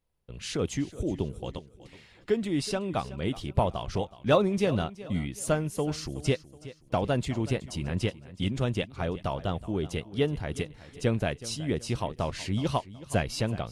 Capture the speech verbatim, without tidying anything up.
等社区互动活动。根据香港媒体报道说，辽宁舰呢与三艘蜀舰、导弹驱逐舰济南舰、银川舰还有导弹护卫舰烟台舰将在七月七号到十一号在香港